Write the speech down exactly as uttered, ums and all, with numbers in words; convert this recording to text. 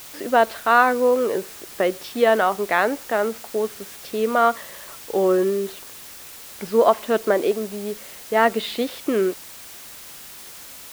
Übertragung ist bei Tieren auch ein ganz, ganz großes Thema und so oft hört man irgendwie ja Geschichten